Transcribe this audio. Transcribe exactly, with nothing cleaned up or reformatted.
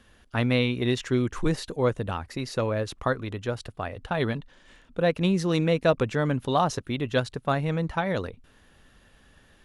I may, it is true, twist orthodoxy so as partly to justify a tyrant, but I can easily make up a German philosophy to justify him entirely.